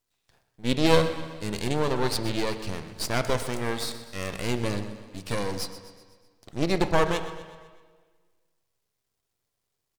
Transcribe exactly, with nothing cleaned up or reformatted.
Media and anyone that works in media can snap their fingers and amen, because the media department